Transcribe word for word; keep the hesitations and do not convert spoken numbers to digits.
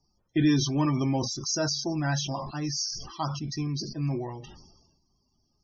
It is one of the most successful national ice hockey teams in the world.